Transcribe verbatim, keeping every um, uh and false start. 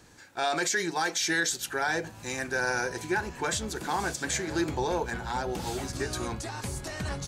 Uh, make sure you like, share, subscribe, and uh, if you got any questions or comments, make sure you leave them below, and I will always get to them.